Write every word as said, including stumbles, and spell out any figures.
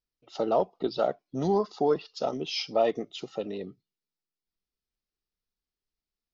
mit Verlaub gesagt, nur furchtsames Schweigen zu vernehmen.